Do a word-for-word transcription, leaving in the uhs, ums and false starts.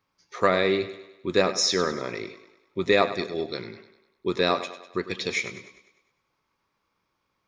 Pray without ceremony, without the organ, without repetition.